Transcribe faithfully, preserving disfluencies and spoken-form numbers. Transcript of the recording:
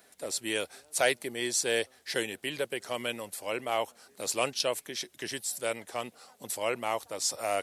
dass wir zeitgemäße, schöne Bilder bekommen und vor allem auch, dass Landschaft geschützt werden kann und vor allem auch, dass